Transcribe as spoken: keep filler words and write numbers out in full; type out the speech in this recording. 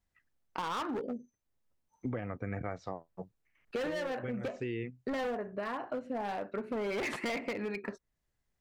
A ambos. Bueno, tenés razón. Que de verdad, bueno, sí. La verdad, o sea, preferiría ser Enrique.